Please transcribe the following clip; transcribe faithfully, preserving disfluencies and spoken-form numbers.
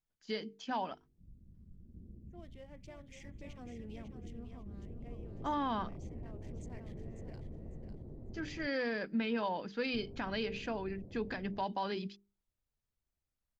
直接跳了。就我觉得它这样吃非常的营养不均衡啊，应该有一些海鲜还有蔬菜之类的。就是没有，所以长得也瘦，就就感觉薄薄的一片。